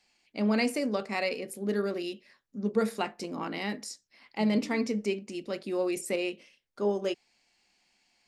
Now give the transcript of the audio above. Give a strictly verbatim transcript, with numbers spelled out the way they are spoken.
And when I say look at it, it's literally reflecting on it and then trying to dig deep. Like you always say, go like